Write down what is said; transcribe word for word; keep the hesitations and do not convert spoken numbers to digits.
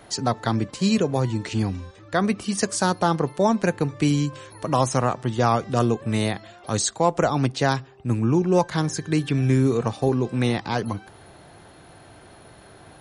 ស្ដាប់កម្មវិធីរបស់យើងខ្ញុំកម្មវិធីសិក្សាតាមប្រព័ន្ធព្រះគម្ពីរផ្ដល់សារៈប្រយោជន៍ដល់លោកអ្នកឲ្យស្គាល់ព្រះអង្គម្ចាស់និងលូតលាស់ខាងសេចក្តីជំនឿរហូតលោកអ្នកអាចបង្